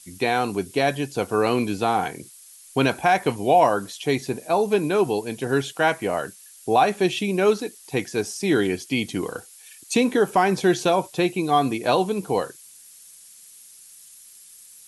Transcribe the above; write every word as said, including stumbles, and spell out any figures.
down with gadgets of her own design. When a pack of wargs chase an elven noble into her scrapyard, life as she knows it takes a serious detour. Tinker finds herself taking on the elven court.